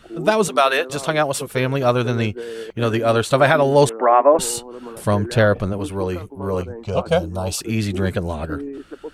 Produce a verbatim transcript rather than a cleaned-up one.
that was about it. Just hung out with some family other than the, you know, the other stuff. I had a Los Bravos from Terrapin that was really, really good. Okay. A nice, easy drinking lager.